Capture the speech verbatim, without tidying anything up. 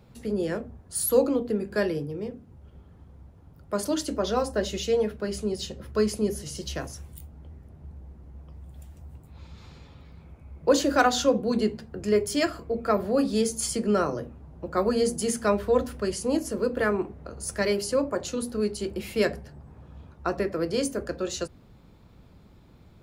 В спине с согнутыми коленями. Послушайте, пожалуйста, ощущения в пояснице, в пояснице сейчас. Очень хорошо будет для тех, у кого есть сигналы, у кого есть дискомфорт в пояснице, вы прям, скорее всего, почувствуете эффект от этого действия, который сейчас...